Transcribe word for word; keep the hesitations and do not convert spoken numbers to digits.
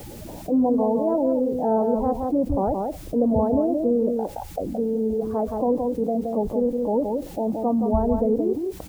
In Mongolia, we uh, we have two parts. In the morning, the uh, the high school students go to school, and from one thirty